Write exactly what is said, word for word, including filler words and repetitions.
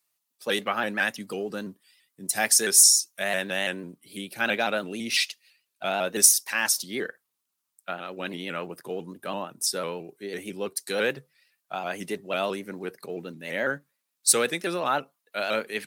played behind Matthew Golden in Texas, and then he kind of got unleashed uh, this past year uh, when he, you know, with Golden gone. So he looked good. Uh, he did well even with Golden there. So I think there's a lot. Uh, if